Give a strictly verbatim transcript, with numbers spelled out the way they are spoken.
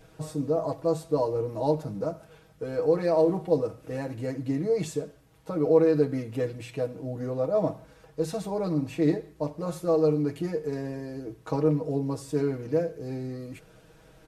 Aslında Atlas Dağları'nın altında e, oraya Avrupalı eğer gel, geliyor ise tabii oraya da bir gelmişken uğruyorlar ama esas oranın şeyi Atlas Dağları'ndaki e, karın olması sebebiyle e,